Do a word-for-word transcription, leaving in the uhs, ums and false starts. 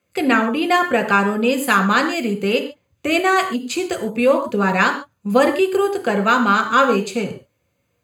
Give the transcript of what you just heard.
કે નાવડીના પ્રકારોને સામાન્ય રીતે તેના ઇચ્છિત ઉપયોગ દ્વારા વર્ગીકૃત કરવામાં આવે છે.